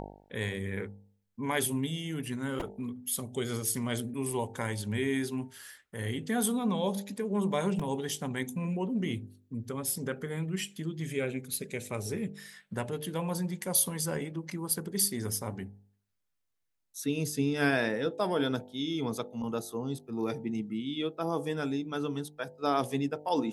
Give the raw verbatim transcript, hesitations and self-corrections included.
é, mais humilde, né? São coisas assim mais dos locais mesmo. É, e tem a Zona Norte, que tem alguns bairros nobres também, como o Morumbi. Então, assim, dependendo do estilo de viagem que você quer fazer, dá para eu te dar umas indicações aí do que você precisa, sabe? Sim, sim, é, eu estava olhando aqui umas acomodações pelo Airbnb e eu estava vendo ali mais ou menos perto da Avenida Paulista.